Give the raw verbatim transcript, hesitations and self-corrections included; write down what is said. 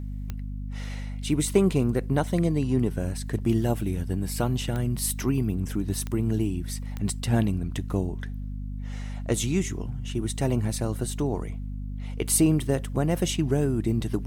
She was thinking that nothing in the universe could be lovelier than the sunshine streaming through the spring leaves and turning them to gold. As usual, she was telling herself a story. It seemed that whenever she rode into the